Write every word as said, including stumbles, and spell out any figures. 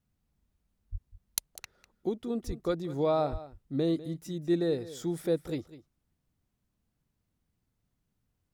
Utun ti Côte d'Ivoire mey iti délai sous-fêterie.